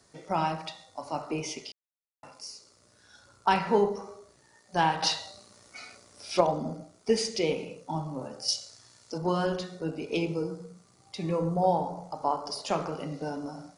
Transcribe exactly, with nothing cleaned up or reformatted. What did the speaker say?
deprived of our basic rights. I hope that from this day onwards, the world will be able to know more about the struggle in Burma